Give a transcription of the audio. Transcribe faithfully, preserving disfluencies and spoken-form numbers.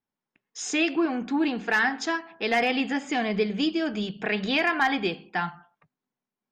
Segue un tour in Francia e la realizzazione del video di "Preghiera maledetta".